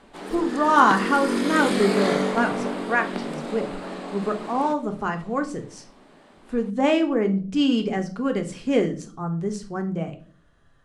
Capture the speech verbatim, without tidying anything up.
Hurrah! How loudly roared Blouser cracked his whip over all the five horses, for they were indeed as good as his on this one day.